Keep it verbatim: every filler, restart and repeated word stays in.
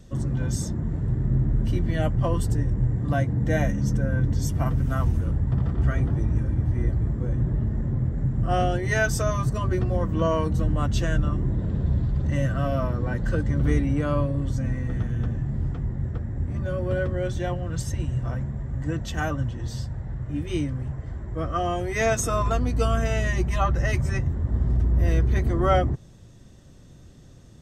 And just keeping y'all posted like that instead of just popping out with a prank video, you feel me? But uh yeah, so it's gonna be more vlogs on my channel and uh like cooking videos and you know whatever else y'all want to see, like good challenges, you feel me? But um yeah, so let me go ahead and get off the exit and pick her up.